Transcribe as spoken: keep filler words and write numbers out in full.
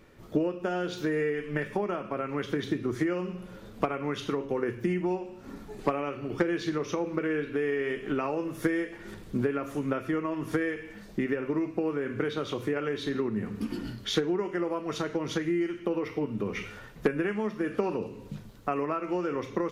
Cuotas de mejora para nuestra institución, para nuestro colectivo, para las mujeres y los hombres de la ONCE, de la Fundación ONCE y del Grupo de Empresas Sociales Ilunio. Seguro que lo vamos a conseguir todos juntos. Tendremos de todo a lo largo de los próximos